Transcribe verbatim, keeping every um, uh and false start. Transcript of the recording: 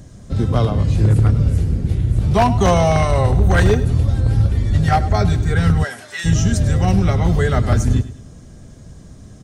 Pas là-bas, chez les fans. Donc, euh, vous voyez, il n'y a pas de terrain loin. Et juste devant nous, là-bas, vous voyez la basilique.